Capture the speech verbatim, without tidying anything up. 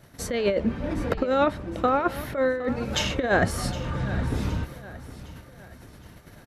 Say it. Puff, puff or chest?